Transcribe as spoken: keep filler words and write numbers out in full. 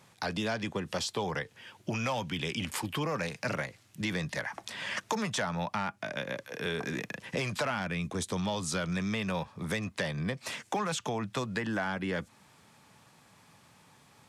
al di là di quel pastore, un nobile, il futuro re, re diventerà. Cominciamo a eh, eh, entrare in questo Mozart nemmeno ventenne con l'ascolto dell'aria